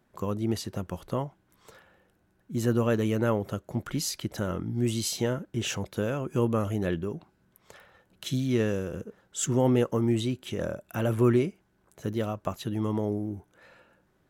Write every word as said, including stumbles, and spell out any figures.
Encore dit, mais c'est important. Isadora et Diana ont un complice qui est un musicien et chanteur, Urbain Rinaldo, qui euh, souvent met en musique euh, à la volée, c'est-à-dire à partir du moment où